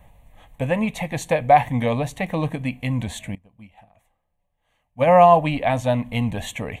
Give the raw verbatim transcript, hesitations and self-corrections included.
But then you take a step back and go, let's take a look at the industry that we have. Where are we as an industry?